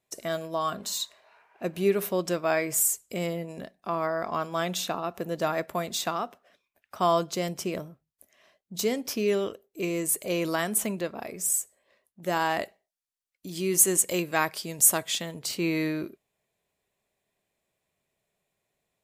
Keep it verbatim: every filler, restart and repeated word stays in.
and launch a beautiful device in our online shop, in the DiaPoint shop, called Gentile. Gentile is a lancing device that uses a vacuum suction to